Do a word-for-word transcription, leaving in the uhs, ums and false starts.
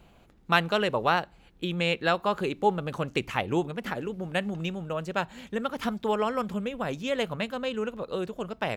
มันก็เลยบอกว่าอีเมลแล้วก็คือไอ้ปุ้มมันเป็นคนติดถ่ายรูปมันไม่ถ่ายรูปมุมนั้นมุมนี้มุมโน้นใช่ป่ะแล้วมันก็ทำตัวร้อนรนทนไม่ไหวเยี่ยอะไรของแม่งก็ไม่รู้แล้วก็แบบเออทุกคนก็แปลก